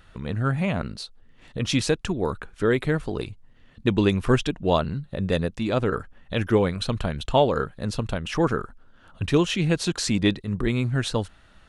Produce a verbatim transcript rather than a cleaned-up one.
in her hands, and she set to work very carefully, nibbling first at one and then at the other, and growing sometimes taller and sometimes shorter, until she had succeeded in bringing herself